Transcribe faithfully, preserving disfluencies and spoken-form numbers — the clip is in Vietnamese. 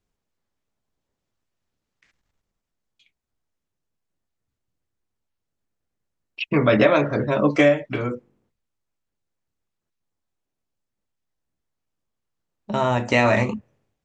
Bà dám ăn thử hả? Ok, được. Ờ, chào bạn.